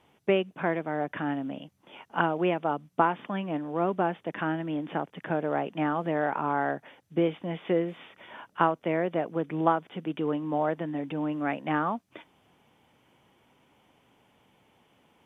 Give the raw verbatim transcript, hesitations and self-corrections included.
big part of our economy. Uh, we have a bustling and robust economy in South Dakota right now. There are businesses out there that would love to be doing more than they're doing right now.